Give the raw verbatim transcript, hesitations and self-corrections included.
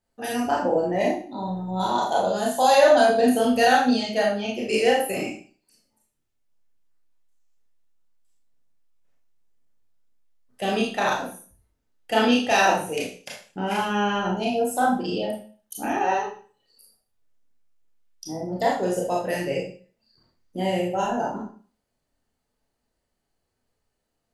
Também não tá boa, né? Ah, tá, não é só eu, não. Eu pensando que era a minha, que é a minha que vive assim. Kamikaze. Kamikaze. Ah, nem eu sabia. É, é muita coisa para aprender. É, vai lá.